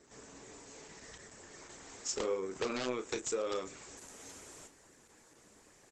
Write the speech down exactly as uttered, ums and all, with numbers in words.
So don't know if it's uh